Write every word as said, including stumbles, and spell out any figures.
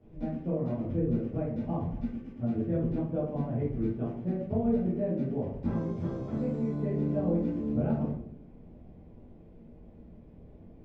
Next door on the fiddle is playing pop, and the devil jumped up on the hickory stump, said, boy, let me tell you what, I think you didn't know it, but I'm a